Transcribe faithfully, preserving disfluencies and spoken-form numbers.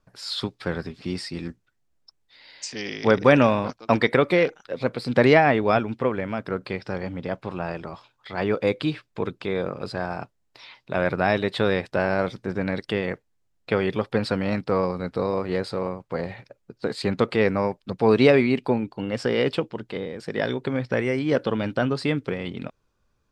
Súper difícil. Sí, Pues es bueno, bastante aunque creo que complicada. representaría igual un problema, creo que esta vez me iría por la de los rayos X, porque, o sea, la verdad, el hecho de estar, de tener que, que oír los pensamientos de todos y eso, pues se- siento que no, no podría vivir con, con ese hecho porque sería algo que me estaría ahí atormentando siempre y no.